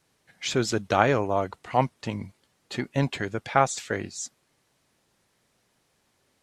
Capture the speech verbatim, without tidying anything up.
Shows a dialog prompting to enter the passphrase.